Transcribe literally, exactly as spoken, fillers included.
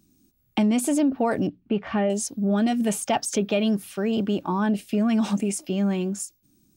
And this is important because one of the steps to getting free beyond feeling all these feelings